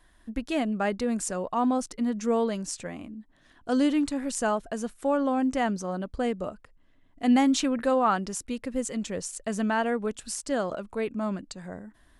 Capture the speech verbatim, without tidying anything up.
begin by doing so almost in a drolling strain, alluding to herself as a forlorn damsel in a play-book, and then she would go on to speak of his interests as a matter which was still of great moment to her.